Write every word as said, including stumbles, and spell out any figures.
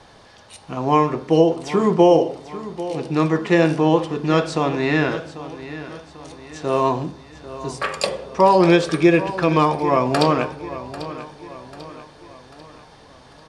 I want them to bolt through bolt with number ten bolts with nuts on the end. So the problem is to get it to come out where I want it.